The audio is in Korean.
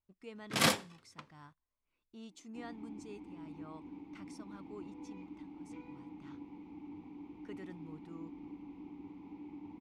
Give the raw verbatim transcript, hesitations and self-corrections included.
꽤 많은 목사가 이 중요한 문제에 대하여 각성하고 있지 못한 것을 보았다. 그들은 모두